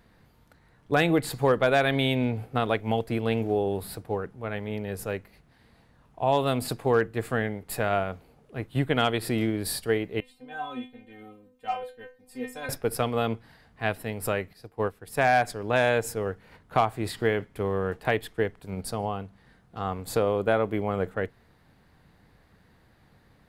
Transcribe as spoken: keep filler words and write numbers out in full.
Language support, by that I mean not like multilingual support. What I mean is like all of them support different, uh, like you can obviously use straight H T M L, you can do JavaScript and C S S, but some of them have things like support for Sass or Less or CoffeeScript or TypeScript and so on. Um, so that'll be one of the criteria.